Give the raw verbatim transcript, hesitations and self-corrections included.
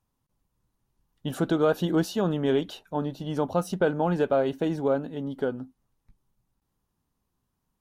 Il photographie aussi en numérique, en utilisant principalement les appareils Phase One et Nikon.